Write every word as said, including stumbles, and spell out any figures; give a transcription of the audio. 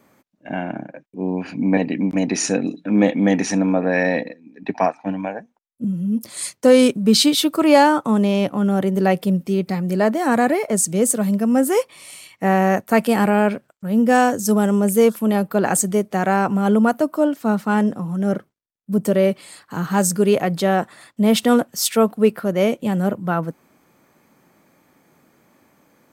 uh, med- medicine me- medicine mada department mada. Mhm. Toi bishi shukriya one onorindi like imti time dilade arare S B S Rohingya maze take arar Rohingya zuban maze fune akol asade tara malumat akol fafan honor butore hasguri aja National Stroke Week hode yanor babut